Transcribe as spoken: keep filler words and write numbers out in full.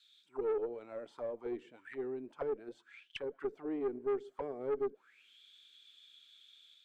role in our salvation. Here in Titus chapter three and verse five, it